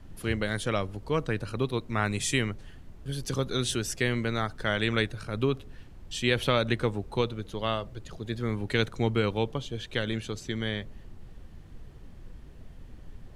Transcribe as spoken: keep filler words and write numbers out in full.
מפריעים בעניין של האבוקות, ההתאחדות מענישים. אני חושב שצריך להיות איזשהו הסכם בין הקהלים להתאחדות, שיהיה אפשר להדליק אבוקות בצורה בטיחותית ומבוקרת כמו באירופה, שיש קהלים שעושים